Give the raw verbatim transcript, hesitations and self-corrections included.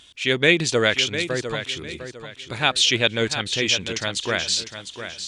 She obeyed his directions very promptly. Perhaps she had no temptation to transgress.